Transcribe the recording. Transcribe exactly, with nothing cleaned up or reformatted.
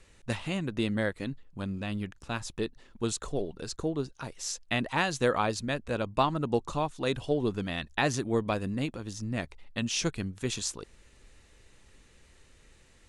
The hand of the American, when Lanyard clasped it, was cold, as cold as ice, and as their eyes met, that abominable cough laid hold of the man, as it were by the nape of his neck, and shook him viciously.